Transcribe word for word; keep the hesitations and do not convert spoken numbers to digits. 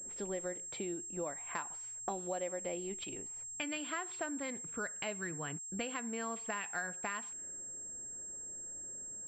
delivered to your house on whatever day you choose. And they have something for everyone. They have meals that are fast